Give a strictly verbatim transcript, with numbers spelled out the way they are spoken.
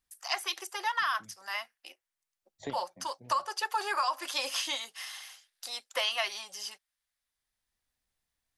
é sempre estelionato, né? E, sim, pô, sim, to, sim. todo tipo de golpe que, que, que tem aí digital